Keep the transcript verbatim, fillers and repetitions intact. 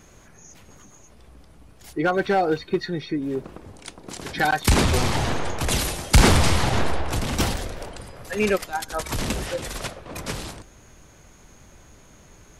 You gotta watch out, this kid's gonna shoot you. The trash people. I need a backup.